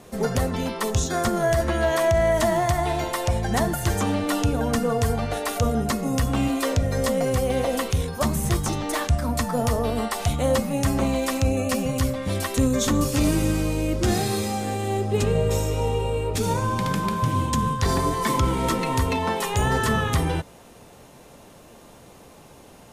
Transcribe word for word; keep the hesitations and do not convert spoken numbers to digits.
Ou bien dit pour changer, même si tu mis en l'eau, faut nous oublier. Voir si tu t'as encore et venir toujours vivre, vivre.